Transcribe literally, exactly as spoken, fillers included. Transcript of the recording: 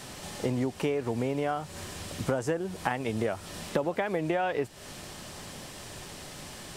in U K, Romania, Brazil and India. Turbocam India is